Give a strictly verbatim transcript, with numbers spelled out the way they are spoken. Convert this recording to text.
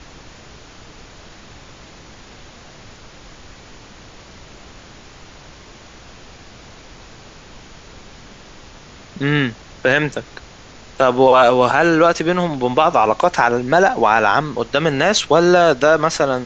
امم فهمتك. طب و- وهل الوقت بينهم وبين بعض علاقات على الملأ وعلى عام قدام الناس، ولا ده مثلا